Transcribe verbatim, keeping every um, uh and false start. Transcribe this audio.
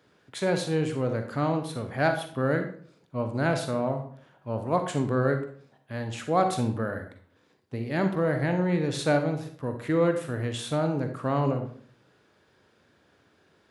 Successors were the Counts of Habsburg, of Nassau, of Luxembourg, and Schwarzenberg. The Emperor Henry the Seventh procured for his son the crown of